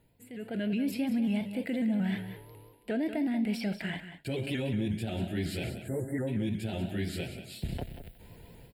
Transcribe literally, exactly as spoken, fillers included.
このミュージアムにやってくるのはどなたなんでしょうか。 Tokyo Midtown Presents Tokyo Midtown Presents